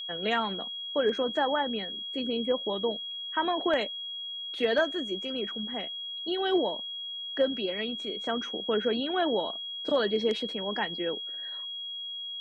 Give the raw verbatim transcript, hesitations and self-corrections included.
能量的，或者说在外面进行一些活动，他们会觉得自己精力充沛，因为我跟别人一起相处，或者说因为我做了这些事情，我感觉